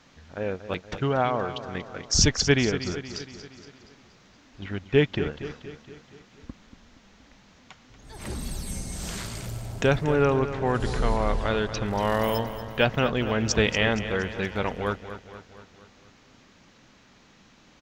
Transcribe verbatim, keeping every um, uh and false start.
I have like two hours to make like six videos of this. It's ridiculous. Definitely though, look forward to co-op either tomorrow, definitely Wednesday and Thursday because I don't work.